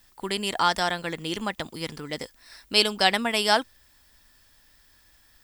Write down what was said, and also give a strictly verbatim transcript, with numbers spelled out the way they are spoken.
குடிநீர் ஆதாரங்களின் நீர்மட்டம் உயர்ந்துள்ளது. மேலும் கனமழையால்